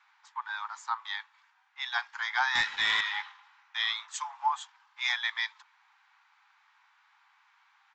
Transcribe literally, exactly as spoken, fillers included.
exponedoras también, y la entrega de, de, de insumos y elementos.